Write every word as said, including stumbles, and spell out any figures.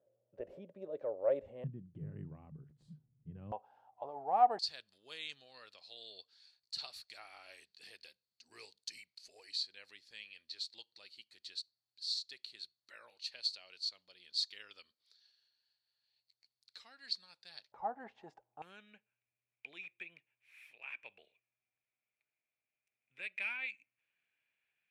that he'd be like a right-handed Gary Roberts, you know? Although Roberts had way more of the whole tough guy, had that real deep voice and everything, and just looked like he could just stick his barrel chest out at somebody and scare them. Carter's not that. Carter's just unbleeping flappable. That guy,